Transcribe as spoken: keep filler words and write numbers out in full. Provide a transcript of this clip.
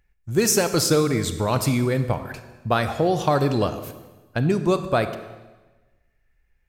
This episode is brought to you in part by Wholehearted Love, a new book by